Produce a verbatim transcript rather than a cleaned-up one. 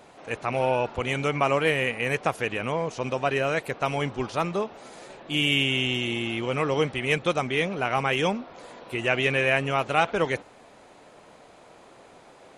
estamos poniendo en valor en, en esta feria, ¿no? Son dos variedades que estamos impulsando y bueno, luego en pimiento también, la gama Ion, que ya viene de años atrás, pero que